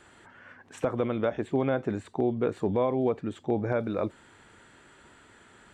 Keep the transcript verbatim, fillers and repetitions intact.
استخدم الباحثون تلسكوب سوبارو وتلسكوب هابل